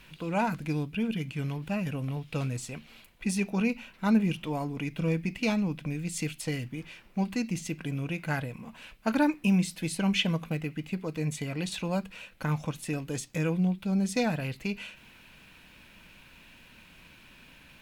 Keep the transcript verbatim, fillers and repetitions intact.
კულტურა ადგილობრივ, რეგიონულ და ეროვნულ დონეზე. ფიზიკური ან ვირტუალური დროებითი ან უდმივი სივრცეები, მულტიდისციპლინური გარემო. მაგრამ იმისთვის, რომ შემოქმედებითი პოტენციალი სრულად განხორციელდეს ეროვნულ დონეზე, არაერთი